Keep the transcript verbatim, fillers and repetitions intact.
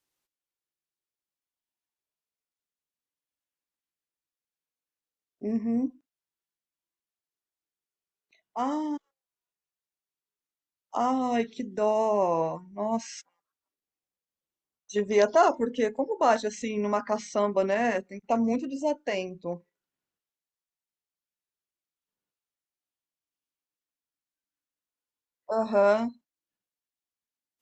Uhum. Ah, ai, que dó. Nossa, devia estar, porque como bate assim numa caçamba, né? Tem que estar muito desatento. Aham.